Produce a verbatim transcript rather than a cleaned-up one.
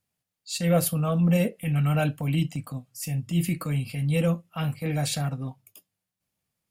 Lleva su nombre en honor al político, científico e ingeniero Ángel Gallardo.